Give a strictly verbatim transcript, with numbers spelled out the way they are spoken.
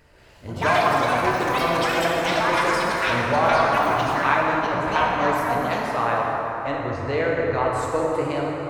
And Jackson was taken from his family and brought up to the island of Patmos in exile, and it was there that God spoke to him